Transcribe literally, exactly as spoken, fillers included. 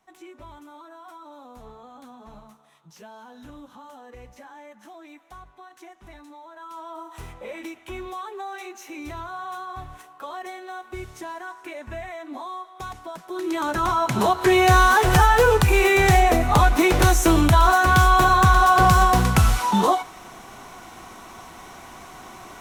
জীবনର জালুহরে যায় ধোই পাপ যেতে মোর এড়িকি মন ইচ্ছা করে না বিচার কেবে মো পাপ পুণ্যর ମୋ ପ୍ରିୟା ଠାରୁ କିଏ ଅଧିକ ସୁନ୍ଦର।